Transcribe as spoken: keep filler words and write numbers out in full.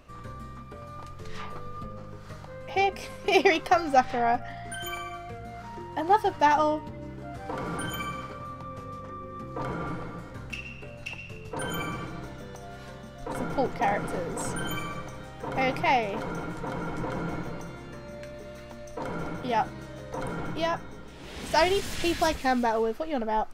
Here, here he comes, Sakura. Another battle. Support characters. Okay. Yep. Yep. It's the only people I can battle with. What are you on about?